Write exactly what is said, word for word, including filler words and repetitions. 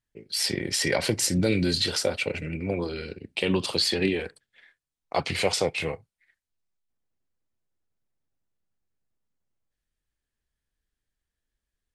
C'est, c'est, en fait, c'est dingue de se dire ça, tu vois. Je me demande euh, quelle autre série euh, a pu faire ça, tu vois.